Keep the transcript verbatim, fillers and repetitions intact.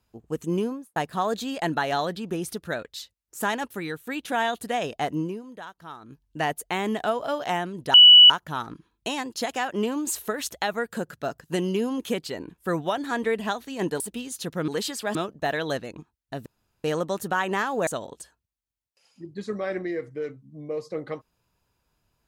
with Noom's psychology and biology-based approach. Sign up for your free trial today at Noom dot com. That's N O O M dot com. And check out Noom's first ever cookbook, The Noom Kitchen, for one hundred healthy and delicious recipes to promote remote better living. Available to buy now where sold. It just reminded me of the most uncomfortable